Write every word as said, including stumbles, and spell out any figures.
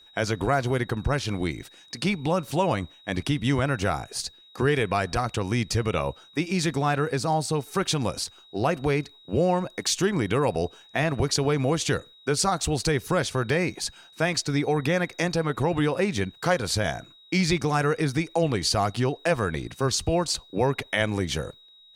as a graduated compression weave to keep blood flowing and to keep you energized. Created by Doctor Lee Thibodeau, the Easy Glider is also frictionless, lightweight, warm, extremely durable, and wicks away moisture. The socks will stay fresh for days, thanks to the organic antimicrobial agent chitosan. Easy Glider is the only sock you'll ever need for sports, work, and leisure.